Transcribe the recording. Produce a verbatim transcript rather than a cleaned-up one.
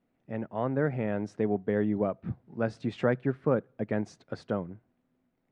and on their hands they will bear you up, lest you strike your foot against a stone.